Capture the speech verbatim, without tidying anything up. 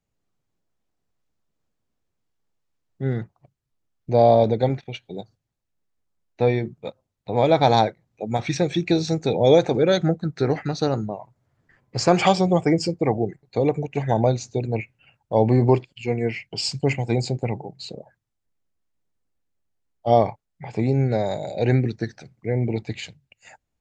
امم ده ده جامد فشخ ده. طيب. طب اقول لك على حاجه. طب ما في سن في كذا سنتر والله. طب ايه رايك ممكن تروح مثلا مع، بس انا مش حاسس ان انتوا محتاجين سنتر هجومي. كنت اقول لك ممكن تروح مع مايلز تيرنر او بيبي بورت جونيور، بس انتوا مش محتاجين سنتر هجومي الصراحه. اه محتاجين ريم بروتكتن ريم بروتكشن.